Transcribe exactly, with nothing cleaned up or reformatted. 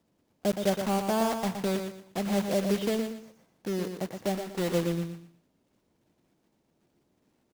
a Jakarta effort and has ambitions to expand globally.